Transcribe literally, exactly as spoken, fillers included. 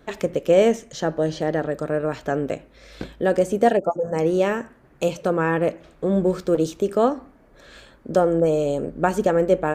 días que te quedes ya podés llegar a recorrer bastante. Lo que sí te recomendaría es tomar un bus turístico donde básicamente